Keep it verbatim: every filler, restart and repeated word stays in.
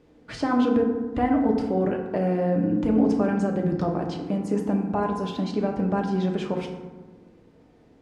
Chciałam, żeby ten utwór, tym utworem zadebiutować, więc jestem bardzo szczęśliwa, tym bardziej, że wyszło